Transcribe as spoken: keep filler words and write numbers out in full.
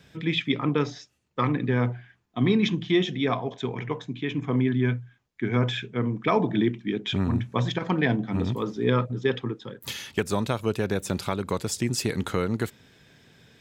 wie anders dann in der armenischen Kirche, die ja auch zur orthodoxen Kirchenfamilie gehört, ähm, Glaube gelebt wird mhm. und was ich davon lernen kann. Mhm. Das war sehr, eine sehr tolle Zeit. Jetzt Sonntag wird ja der zentrale Gottesdienst hier in Köln gefeiert.